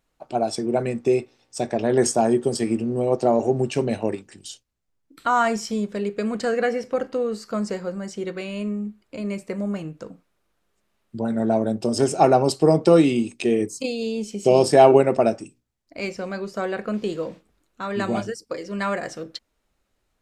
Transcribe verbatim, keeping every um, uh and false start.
para seguramente sacarla del estadio y conseguir un nuevo trabajo mucho mejor incluso. Ay, sí, Felipe, muchas gracias por tus consejos, me sirven en este momento. Bueno, Laura, entonces hablamos pronto y que Sí, sí, todo sí, sea bueno para ti. eso me gustó hablar contigo. Hablamos Igual. después, un abrazo.